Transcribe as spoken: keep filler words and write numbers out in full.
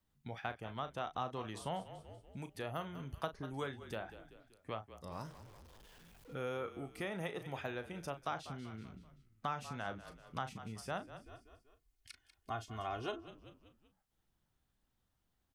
محاكمة تاع ادوليسون متهم بقتل الوالد تاعه كوا اه وكاين هيئة محلفين تاع اثناش اثناش عبد اثناش انسان اثناش راجل